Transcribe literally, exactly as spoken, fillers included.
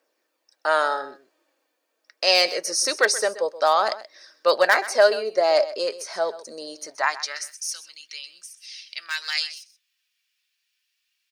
Um, and it's a super simple thought, but when I tell you that it's helped me to digest so many things in my life,